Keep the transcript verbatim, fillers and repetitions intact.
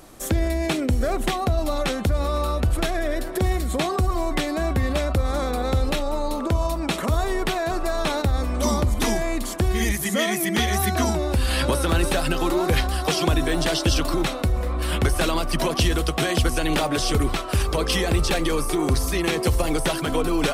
Defalarca affettim, sonunu bile bile ben oldum kaybeden, vazgeçtim. میریزی میریزی میریزی گو واسه من این صحنه غروره، خوش اومدید به این جشن شکوه. به سلامتی پاکیه دوتا پیش بزنیم قبل شروع. پاکی یعنی جنگ حضور، سینه تفنگ و زخم گلوله.